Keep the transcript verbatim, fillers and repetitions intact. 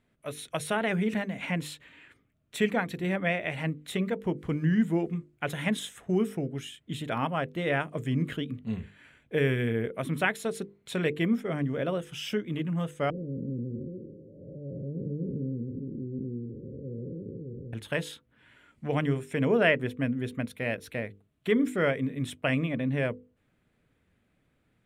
Og, og så er der jo hele hans tilgang til det her med, at han tænker på, på nye våben. Altså hans hovedfokus i sit arbejde, det er at vinde krigen. Mm. Øh, og som sagt, så, så, så gennemfører han jo allerede forsøg i nitten fyrre halvtreds, hvor han jo finder ud af, at hvis man, hvis man skal, skal gennemføre en, en sprængning af den her